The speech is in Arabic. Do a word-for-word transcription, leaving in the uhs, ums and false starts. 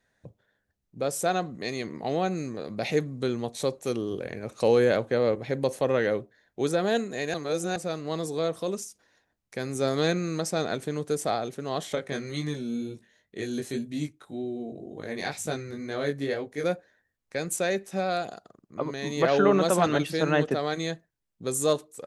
بس انا يعني عموما بحب الماتشات ال- يعني القويه او كده، بحب اتفرج قوي. وزمان يعني انا مثلا وانا صغير خالص، كان زمان مثلا ألفين وتسعة ألفين وعشرة كان مين ال- اللي في البيك ويعني احسن النوادي او كده. كان ساعتها أب- يعني او برشلونة طبعا، مثلا مانشستر يونايتد. ألفين وتمانية بالظبط.